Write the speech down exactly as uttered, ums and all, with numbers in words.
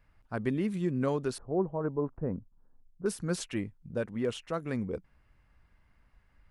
I believe you know this whole horrible thing, this mystery that we are struggling with.